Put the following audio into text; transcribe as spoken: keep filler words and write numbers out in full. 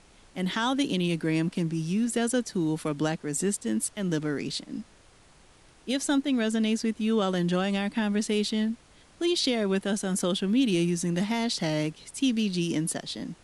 and how the Enneagram can be used as a tool for Black resistance and liberation. If something resonates with you while enjoying our conversation, please share it with us on social media using the hashtag T B G in Session.